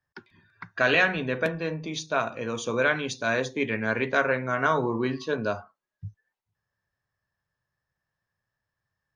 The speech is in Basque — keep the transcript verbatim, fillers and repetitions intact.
Kalean independentista edo soberanista ez diren herritarrengana hurbiltzen da.